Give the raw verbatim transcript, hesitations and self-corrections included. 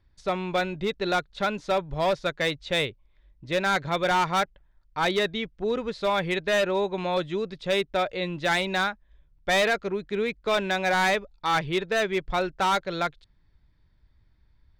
सम्बन्धित लक्षणसभ भऽ सकैत छै, जेना घबराहट, आ यदि पूर्वसँ हृदय रोग मौजूद छै तऽ एंजाइना, पएरक रुकि रुकि कऽ नंगरायब आ हृदय विफलताक लक्षण।